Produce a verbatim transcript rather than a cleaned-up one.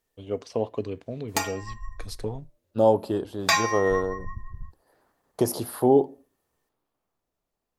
Il va pas savoir quoi de répondre. Il va dire, vas-y, casse-toi. Non, ok, je vais dire. euh, Qu'est-ce qu'il faut